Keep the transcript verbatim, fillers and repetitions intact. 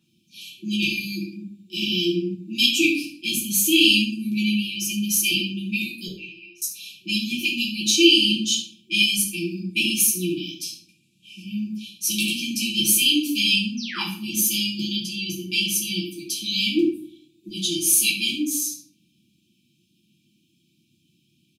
Linear um, metric is the same. We're going to be using the same numerical values. The only thing that we change is our base unit. Okay? So we can do the same thing if we say we wanted to use the base unit for time, which is seconds.